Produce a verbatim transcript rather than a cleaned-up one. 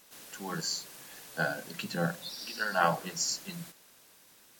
towards uh, the guitar. Guitar now is in